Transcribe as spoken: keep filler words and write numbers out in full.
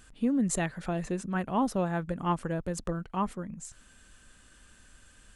Human sacrifices might also have been offered up as burnt offerings.